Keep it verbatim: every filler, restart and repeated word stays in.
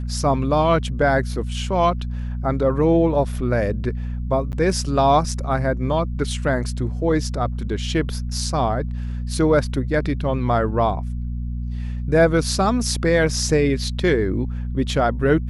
some large bags of shot, and a roll of lead, but this last I had not the strength to hoist up to the ship's side so as to get it on my raft. There were some spare sails too, which I brought